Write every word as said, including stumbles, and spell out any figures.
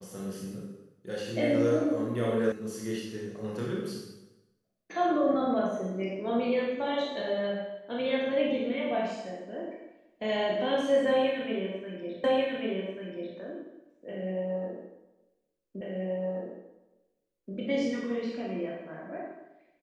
Hastanesinde. Ya, şimdiye Evet, kadar tam hangi ameliyat nasıl geçti, anlatabilir misin? tam da ondan bahsedecektim. Ameliyatlar, eee, ameliyatlara girmeye başladık. Eee, ben sezaryen ameliyatına girdim. Sezaryen ameliyatına girdim. Eee, eee, bir de jinekolojik ameliyatlar var.